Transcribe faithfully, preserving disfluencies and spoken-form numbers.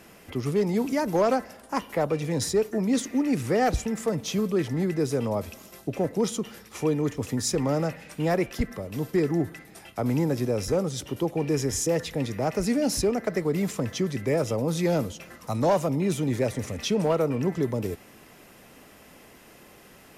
Juvenil e agora acaba de vencer o Miss Universo Infantil dois mil e dezenove. O concurso foi no último fim de semana em Arequipa, no Peru. A menina de dez anos disputou com dezessete candidatas e venceu na categoria infantil de dez a onze anos. A nova Miss Universo Infantil mora no Núcleo Bandeira.